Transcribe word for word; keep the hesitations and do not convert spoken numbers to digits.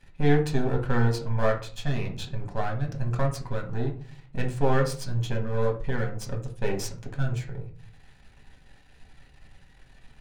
Here too occurs a marked change in climate and consequently in forests and general appearance of the face of the country.